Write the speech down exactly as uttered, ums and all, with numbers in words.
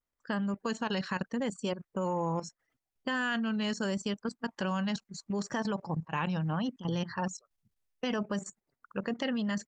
buscando pues alejarte de ciertos cánones o de ciertos patrones, pues buscas lo contrario, ¿no? Y te alejas, pero pues creo que terminas